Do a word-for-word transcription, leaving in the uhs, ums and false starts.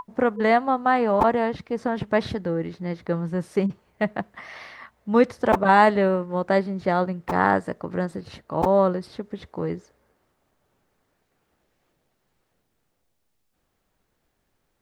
O problema maior, eu acho que são os bastidores, né? Digamos assim. Muito trabalho, montagem de aula em casa, cobrança de escola, esse tipo de coisa.